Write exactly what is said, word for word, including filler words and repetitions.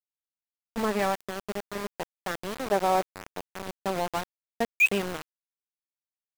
umawiała się z różnymi tekstami, dawała czasami całować bez przyjemności.